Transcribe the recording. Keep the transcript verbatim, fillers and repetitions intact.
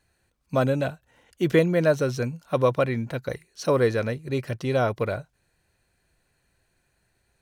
मानोना इभेन्ट मेनेजारजों हाबाफारिनि थाखाय सावरायजानाय रैखाथि राहाफोरा